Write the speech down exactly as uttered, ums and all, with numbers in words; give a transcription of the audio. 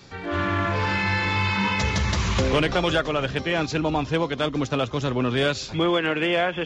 Conectamos ya con la D G T. Anselmo Mancebo, ¿qué tal? ¿Cómo están las cosas? Buenos días. Muy buenos días.